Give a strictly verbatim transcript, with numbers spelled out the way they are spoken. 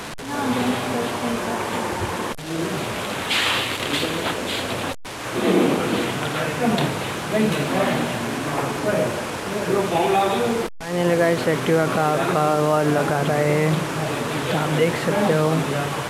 Finally guys Activa का आपका wall लगा रहा है, तो आप देख सकते हो।